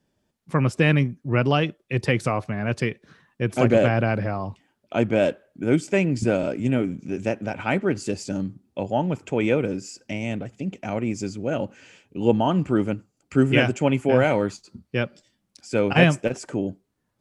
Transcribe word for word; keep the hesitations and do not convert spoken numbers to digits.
from a standing red light, it takes off, man. That's it. It's like a bad out of hell. I bet those things, uh, you know, th- that, that hybrid system, along with Toyotas and I think Audis as well, Le Mans proven, proven yeah. at the twenty-four yeah. hours. Yep. So that's, am, that's cool.